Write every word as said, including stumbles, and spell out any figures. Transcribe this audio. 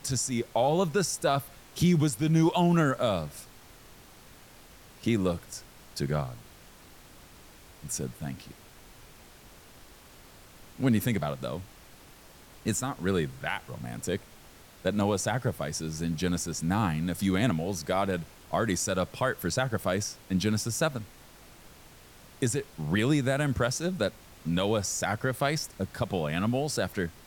to see all of the stuff he was the new owner of. He looked to God and said, thank you. When you think about it, though, it's not really that romantic that Noah sacrifices in Genesis nine a few animals God had already set apart for sacrifice in Genesis seven. Is it really that impressive that Noah sacrificed a couple animals after